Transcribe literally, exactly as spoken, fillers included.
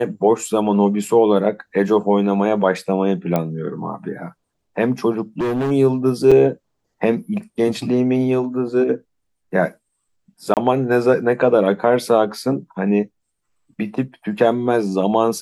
boş zaman hobisi olarak Age of oynamaya başlamayı planlıyorum abi ya. Hem çocukluğumun yıldızı hem ilk gençliğimin yıldızı. Ya zaman ne, za- ne kadar akarsa aksın hani bitip tükenmez zamansız